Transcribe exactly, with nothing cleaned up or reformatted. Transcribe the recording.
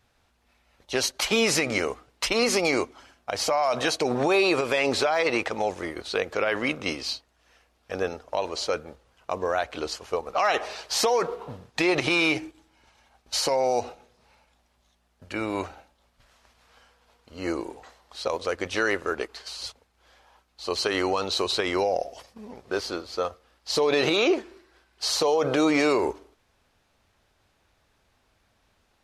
Just teasing you, teasing you. I saw just a wave of anxiety come over you, saying, could I read these? And then all of a sudden, a miraculous fulfillment. All right, so did he, so do you. Sounds like a jury verdict. So say you one, so say you all. This is, uh, so did he, so do you.